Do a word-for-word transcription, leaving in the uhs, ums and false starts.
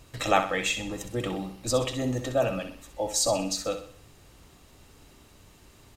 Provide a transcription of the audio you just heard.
The collaboration with Riddle resulted in the development of songs for